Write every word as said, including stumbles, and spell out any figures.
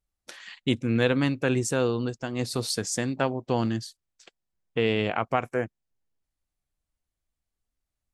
y tener mentalizado dónde están esos sesenta botones. Eh, aparte,